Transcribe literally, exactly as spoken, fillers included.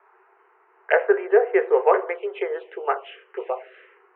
As the leader, he has to avoid making changes too much, too fast.